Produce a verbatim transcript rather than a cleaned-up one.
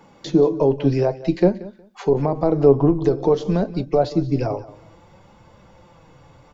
Autodidàctica, formà part del grup de Cosme i Plàcid Vidal.